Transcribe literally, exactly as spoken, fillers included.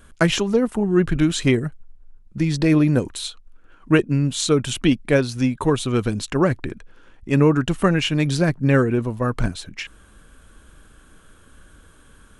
I shall therefore reproduce here these daily notes, written, so to speak, as the course of events directed, in order to furnish an exact narrative of our passage.